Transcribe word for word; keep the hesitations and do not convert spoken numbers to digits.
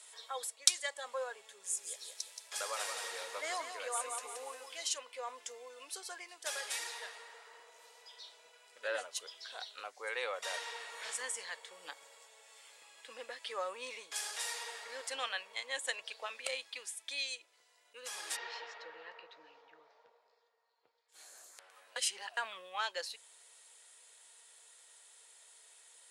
Hausikilizi hata ambao walituzia. Leo mke wa mtu huyu, kesho mke wa mtu huyu. Msoso lini utabadilika? Dada nakuelewa dada. Wazazi hatuna. Tumebaki wawili. Leo tena unaninyanyasa nikikwambia hiki usikii. Yule mwandishi historia yake tunaijua. Ashira amuaga